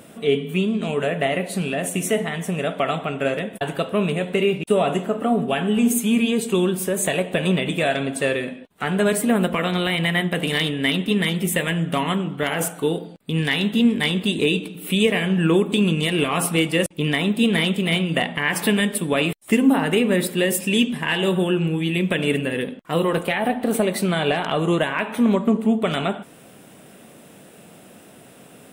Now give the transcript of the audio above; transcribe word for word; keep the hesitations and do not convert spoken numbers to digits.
எட்வினோட டைரக்ஷன்ல சிசர் ஹேண்ட்ஸ்ங்கிற படம் பண்றாரு. அதுக்கப்புறம் மிகப்பெரிய ஹிட். அதுக்கப்புறம் ஒன்லி சீரியஸ் ரோல்ஸ் செலக்ட் பண்ணி நடிக்க ஆரம்பிச்சாரு. அந்த வரிசையில வந்த படங்கள்லாம் என்னென்னு பாத்தீங்கன்னா, in nineteen ninety seven Don பிராஸ்கோ, in nineteen ninety eight fear and லோட்டிங் in a loss wages, in nineteen ninety nine the astronauts wife. திரும்ப அதே வருஷத்துல ஸ்லீப் ஹாலோ ஹோல் மூவிலையும் பண்ணியிருந்தாரு. அவரோட கேரக்டர் செலக்ஷனால அவர் ஒரு ஆக்டர் மட்டும் ப்ரூவ் பண்ணாம